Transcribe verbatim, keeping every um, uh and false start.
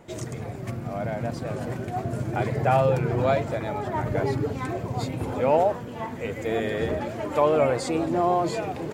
Ahora, gracias al Estado del Uruguay, tenemos una casa. Sí, yo, este, todos los vecinos...